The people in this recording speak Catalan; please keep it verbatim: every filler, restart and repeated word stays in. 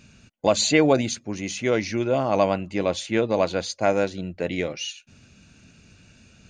La seua disposició ajuda a la ventilació de les estades interiors.